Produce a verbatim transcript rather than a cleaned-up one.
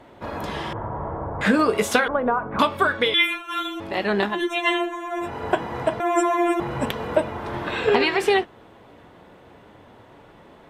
Who is certainly not comfort me. I don't know how to Have you ever seen a